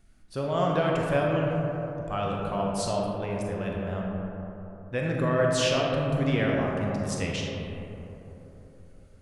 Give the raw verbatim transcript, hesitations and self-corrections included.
"So long, Doctor Feldman," the pilot called softly as they let him out. Then the guards shoved him through the airlock into the station.